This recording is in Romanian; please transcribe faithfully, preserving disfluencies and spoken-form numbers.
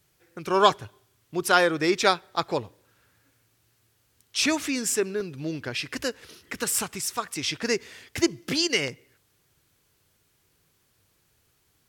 într-o roată. Muți aerul de aici, acolo. Ce-o fi însemnând munca și câtă, câtă satisfacție și cât de, cât de bine